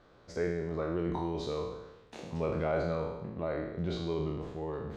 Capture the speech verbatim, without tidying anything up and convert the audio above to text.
Stadium was like really cool, so I'm letting the guys know like just a little bit before.